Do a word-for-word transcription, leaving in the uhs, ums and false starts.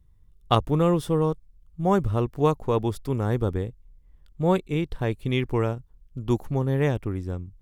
আপোনাৰ ওচৰত মই ভাল পোৱা খোৱাবস্তু নাই বাবে মই এই ঠাইখিনিৰ পৰা দুখ মনেৰে আঁতৰি যাম।